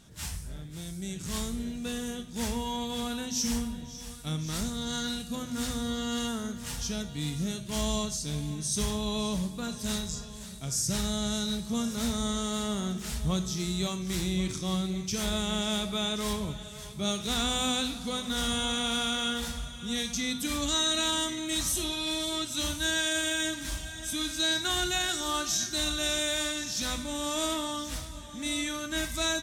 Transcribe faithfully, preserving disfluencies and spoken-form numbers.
همه میخوان به قولشون عمل کنن، شبیه قاسم صحبت از اصل کنن. حاجی ها میخوان کعبه رو بغل کنن، یکی تو حرم میسوزونه سوز ناله هاش دل شبا میونه